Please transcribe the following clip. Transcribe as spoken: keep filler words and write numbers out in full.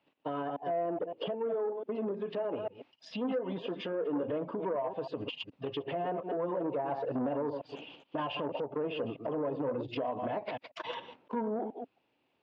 Uh, and Kenryo Mizutani, senior researcher in the Vancouver office of the Japan Oil and Gas and Metals National Corporation, otherwise known as JOGMEC, who